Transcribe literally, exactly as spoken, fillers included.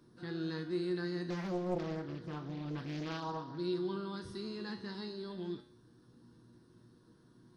كالذين يدعون يبتغون إلى ربهم الوسيلة أيهم